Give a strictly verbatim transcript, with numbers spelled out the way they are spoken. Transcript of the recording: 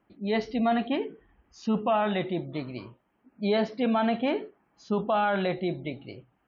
EST মানে কি superlative degree, EST মানে কি সুপারলেটিভ ডিগ্রি।